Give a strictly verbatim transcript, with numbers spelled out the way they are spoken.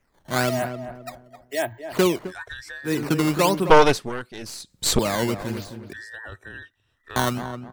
Um, um, yeah, yeah. So, the, so the result of all this work is swell, which is um,